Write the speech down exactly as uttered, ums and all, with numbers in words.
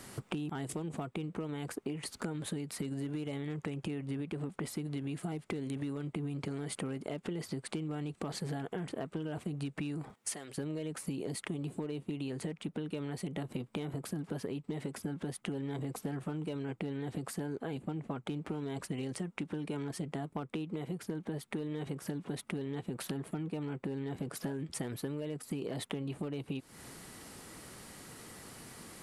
iPhone fourteen Pro Max. It comes with six G B RAM and twenty-eight G B to fifty-six G B, five twelve G B, one T B internal storage. Apple A sixteen bionic processor and Apple graphic G P U. Samsung Galaxy S twenty-four F E D L set triple camera setup, fifty megapixel plus eight megapixel plus twelve megapixel front camera, twelve megapixel. iPhone fourteen Pro Max real set triple camera setup, forty-eight megapixel plus twelve megapixel plus twelve megapixel front camera, twelve megapixel. Samsung Galaxy S twenty-four F E